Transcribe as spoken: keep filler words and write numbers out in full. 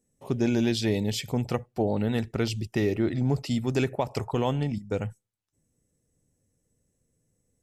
Al delle lesene si contrappone nel presbiterio il motivo delle quattro colonne libere.